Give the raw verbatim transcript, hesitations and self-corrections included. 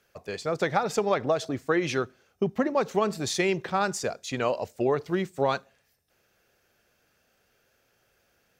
this. And I was like, how does someone like Leslie Frazier, who pretty much runs the same concepts, you know, a four three front,